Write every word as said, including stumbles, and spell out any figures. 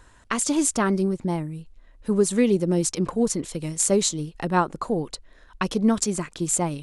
As to his standing with Mary, who was really the most important figure socially about the court, I could not exactly say.